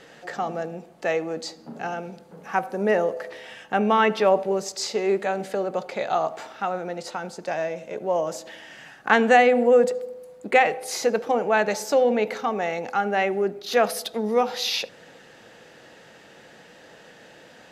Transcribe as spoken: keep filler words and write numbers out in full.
come and they would um, have the milk. And my job was to go and fill the bucket up, however many times a day it was. And they would get to the point where they saw me coming and they would just rush